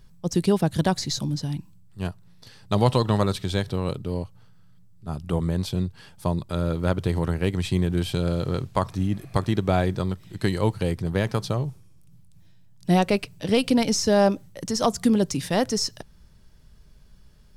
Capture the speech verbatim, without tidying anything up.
Wat natuurlijk heel vaak redactiesommen zijn. Ja, nou wordt er ook nog wel eens gezegd door, door, nou, door mensen van uh, we hebben tegenwoordig een rekenmachine, dus uh, pak, die, pak die erbij, dan kun je ook rekenen. Werkt dat zo? Nou ja, kijk, rekenen is, uh, het is altijd cumulatief. Hè? Het is